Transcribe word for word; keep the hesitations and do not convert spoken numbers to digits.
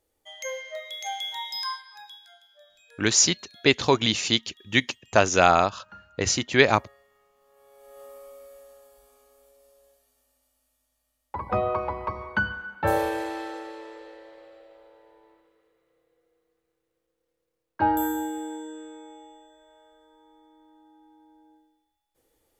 Le site pétroglyphique d'Ughtasar est situé à